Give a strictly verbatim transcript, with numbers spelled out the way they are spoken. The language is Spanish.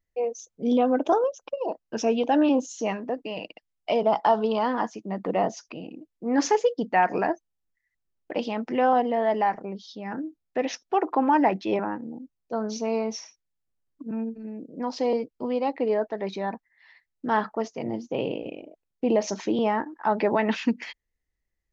Pues, la verdad es que, o sea, yo también siento que era, había asignaturas que no sé si quitarlas, por ejemplo, lo de la religión, pero es por cómo la llevan, ¿no? Entonces, mm, no sé, hubiera querido tal vez llevar más cuestiones de filosofía, aunque bueno,